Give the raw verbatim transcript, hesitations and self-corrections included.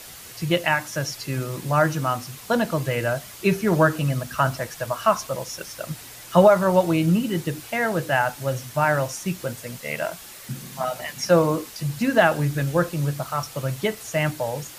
to get access to large amounts of clinical data if you're working in the context of a hospital system. However, what we needed to pair with that was viral sequencing data. Um, and so to do that, we've been working with the hospital to get samples